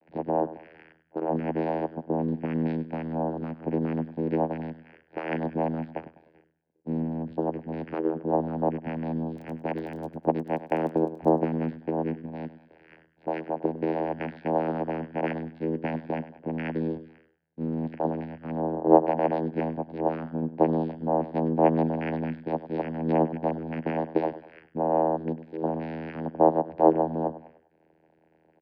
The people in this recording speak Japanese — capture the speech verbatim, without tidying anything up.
ただ、これまではそこにさんねんかんの車の数量が大変増えました。うーん、そうですね、家族を守るために、やっぱりあそこで買ったら当然が必要ですね。そうした時は発症がさらに中断しやすくなり、うーん、そうですね、あの、大型連休の時は本当にもう千本目のような人たちが名字が出てきて、もう、あの、広告等々も、